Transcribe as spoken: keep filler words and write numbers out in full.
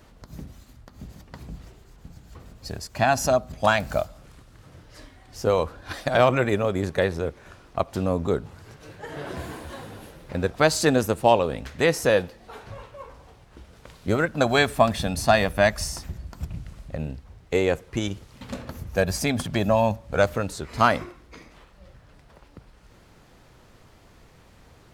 It says Casablanca. So I already know these guys are up to no good. And the question is the following. They said, you've written the wave function psi of x and a of p. There seems to be no reference to time.